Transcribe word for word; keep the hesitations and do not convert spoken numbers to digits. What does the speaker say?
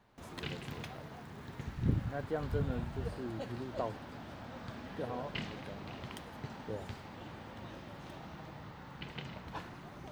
那这样真的就是一路到底，就好。对。